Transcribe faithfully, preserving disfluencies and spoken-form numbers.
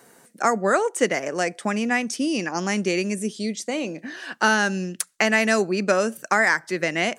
our world today, like twenty nineteen, online dating is a huge thing. Um, and I know we both are active in it.